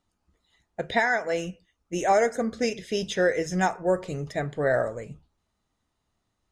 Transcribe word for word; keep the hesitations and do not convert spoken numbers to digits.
Apparently, the autocomplete feature is not working temporarily.